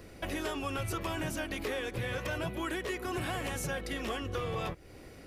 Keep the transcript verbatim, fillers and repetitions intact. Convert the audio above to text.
लांबूनच पाण्यासाठी खेळ खेळताना पुढे टिकून राहण्यासाठी म्हणतो